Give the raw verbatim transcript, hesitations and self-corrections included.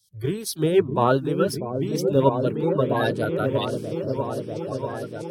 Greece में बाल दिवस बीस नवंबर को मनाया जाता है।